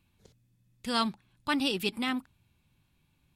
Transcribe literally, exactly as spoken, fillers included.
Thưa ông, quan hệ Việt Nam